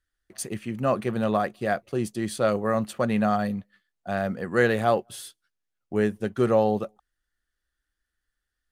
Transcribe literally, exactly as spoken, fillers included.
If you've not given a like yet, please do so. We're on twenty-nine. Um, it really helps with the good old